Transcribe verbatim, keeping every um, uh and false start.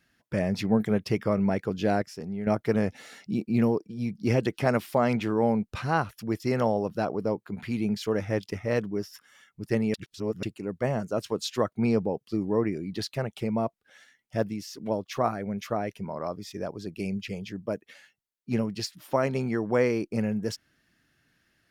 bands. You weren't going to take on Michael Jackson. You're not going to, you, you know, you, you had to kind of find your own path within all of that without competing sort of head to head with, with any other particular bands. That's what struck me about Blue Rodeo. You just kind of came up, had these, well, Try, when Try came out, obviously that was a game changer, but, you know, just finding your way in, in this